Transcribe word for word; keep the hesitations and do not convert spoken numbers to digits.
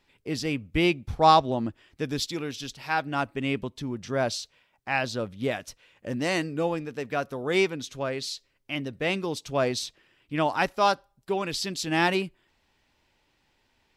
is a big problem that the Steelers just have not been able to address as of yet. And then knowing that they've got the Ravens twice and the Bengals twice, you know, I thought going to Cincinnati,